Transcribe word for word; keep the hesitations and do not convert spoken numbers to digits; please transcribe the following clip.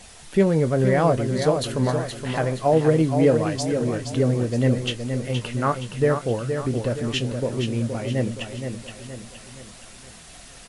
Feeling of unreality results from our having already realized that we are dealing with an image, and cannot, therefore, be the definition of what we mean by an image.